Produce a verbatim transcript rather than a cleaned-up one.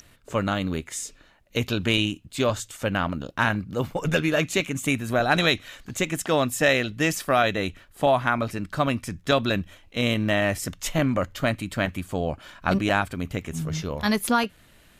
for nine weeks. It'll be just phenomenal, and they'll be like chicken's teeth as well. Anyway, the tickets go on sale this Friday for Hamilton, coming to Dublin in uh, September twenty twenty-four. I'll be after me tickets for sure. And it's like